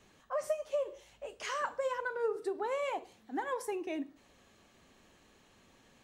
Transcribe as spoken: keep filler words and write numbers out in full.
I was thinking, it can't be Anna moved away. And then I was thinking,